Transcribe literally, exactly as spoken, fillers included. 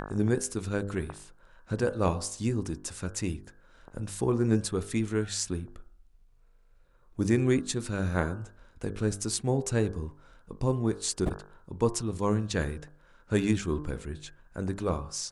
in the midst of her grief, had at last yielded to fatigue and fallen into a feverish sleep. Within reach of her hand they placed a small table, upon which stood a bottle of orangeade, her usual beverage, and a glass.